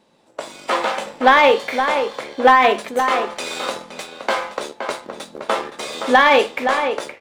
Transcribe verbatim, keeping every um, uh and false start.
like, like, like, like, like, like.